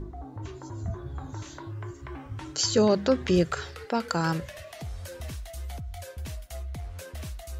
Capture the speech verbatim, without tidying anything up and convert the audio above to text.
Все, тупик. Пока.